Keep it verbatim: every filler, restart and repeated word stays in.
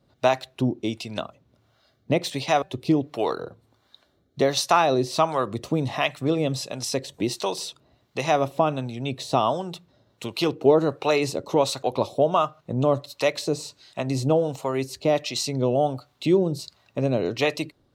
back to eighty-nine. Next we have To Kill Porter. Their style is somewhere between Hank Williams and the Sex Pistols. They have a fun and unique sound. To Kill Porter plays across Oklahoma and North Texas and is known for its catchy sing-along tunes and energetic